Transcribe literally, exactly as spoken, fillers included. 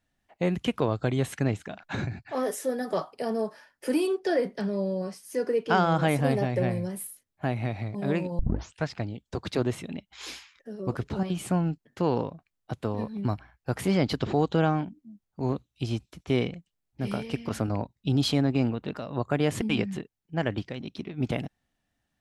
え、結構わかりやすくないですか？あ、そう、なんか、あの、プリントで、あの、出力できるのああ、はすはいはいごいなって思いはいはい。ます。はいはいはい。あれ、おー、確かに特徴ですよね。僕、そう、うん、Python と、あと、うん、まあ、学生時代にちょっとフォートランをいじってて、なんか結構そへえ、の、イニシエの言語というか、わかりやすうん、いやつなら理解できるみたいな